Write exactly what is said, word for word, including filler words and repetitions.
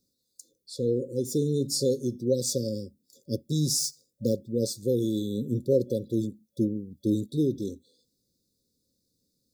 So I think it's a, it was a, a piece that was very important to to to include.